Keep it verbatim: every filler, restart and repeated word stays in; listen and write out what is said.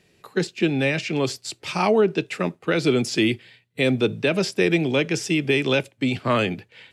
Christian nationalists powered the Trump presidency and the devastating legacy they left behind.